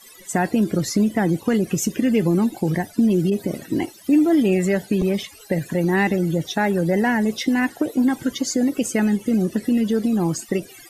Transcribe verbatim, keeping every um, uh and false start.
piazzate in prossimità di quelle che si credevano ancora nevi eterne. In Vallese, a Fies, per frenare il ghiacciaio dell'Aletsch, nacque una processione che si è mantenuta fino ai giorni nostri,